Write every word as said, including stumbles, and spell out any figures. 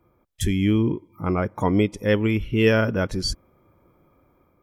to you, and I commit every hair that is